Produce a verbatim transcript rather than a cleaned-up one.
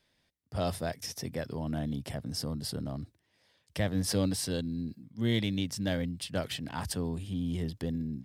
perfect to get the one and only Kevin Saunderson on. Kevin Saunderson really needs no introduction at all. He has been